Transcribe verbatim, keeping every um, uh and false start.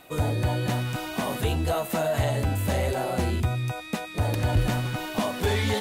og vinker før han falder i.